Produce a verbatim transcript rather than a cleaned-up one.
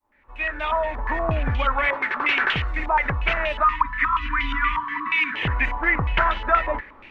Getting old cool, what raised me. Seem like the fans always come when you need. The streets fucked up.